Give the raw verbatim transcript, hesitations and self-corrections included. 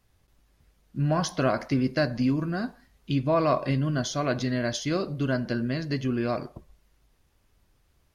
Mostra activitat diürna i vola en una sola generació durant el mes de juliol.